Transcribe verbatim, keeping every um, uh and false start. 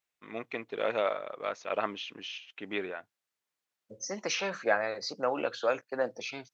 ممكن تلاقيها بقى سعرها مش مش كبير يعني. بس أنت شايف يعني سيبني أقول لك سؤال كده، أنت شايف